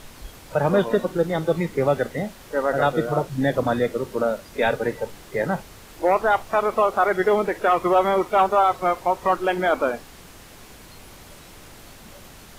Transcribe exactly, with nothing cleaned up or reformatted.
पर हमें उससे मतलब नहीं, हम तो अपनी सेवा करते हैं। सेवा आप भी थोड़ा पुण्य कमा लिया करो, थोड़ा प्यार भरे शब्द है ना। बहुत आप सारे सारे वीडियो में देखता हूँ, सुबह में उठता हूँ तो आप फ्रंट लाइन में आता है।